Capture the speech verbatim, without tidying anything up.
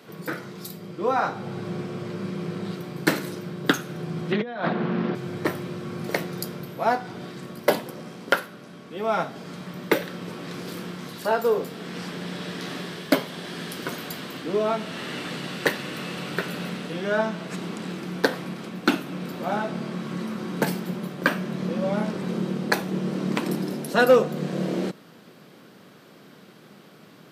Dua. Tiga. Empat. Lima. Satu. Dua. Tiga. Empat. Lima. Satu.